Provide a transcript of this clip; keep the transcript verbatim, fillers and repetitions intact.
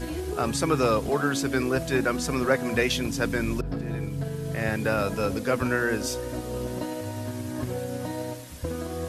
Um, some of the orders have been lifted. Um, some of the recommendations have been lifted, and, and uh, the, the governor is